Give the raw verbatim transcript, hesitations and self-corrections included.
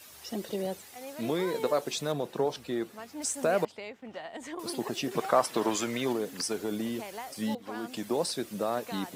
Всім привіт. Ми давай почнемо трошки з тебе. Слухачі подкасту розуміли взагалі твій великий досвід, да, і